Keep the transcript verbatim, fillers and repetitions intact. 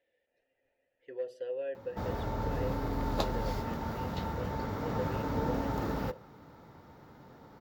He was survived by his wife Heather and three children, Hilary, Noah, and Julia.